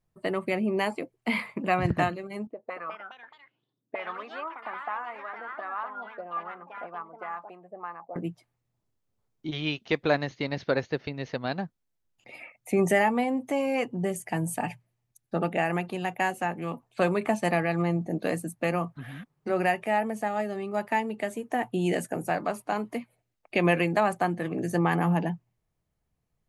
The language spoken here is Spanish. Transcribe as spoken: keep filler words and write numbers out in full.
no fui al gimnasio, lamentablemente, pero pero muy bien, cansada igual del trabajo, pero bueno, ahí vamos, ya fin de semana, por dicha. ¿Y qué planes tienes para este fin de semana? Sinceramente, descansar, solo quedarme aquí en la casa. Yo soy muy casera realmente, entonces espero Ujú. lograr quedarme sábado y domingo acá en mi casita y descansar bastante, que me rinda bastante el fin de semana, ojalá.